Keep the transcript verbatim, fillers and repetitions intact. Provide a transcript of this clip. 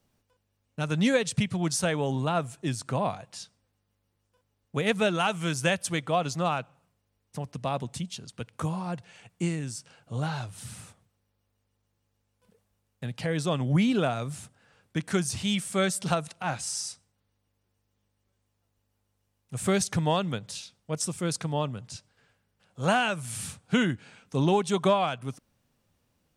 Now, the New Age people would say, well, love is God. Wherever love is, that's where God is. Not. It's not what the Bible teaches. But God is love. And it carries on. We love because He first loved us. The first commandment. What's the first commandment? Love who? The Lord your God with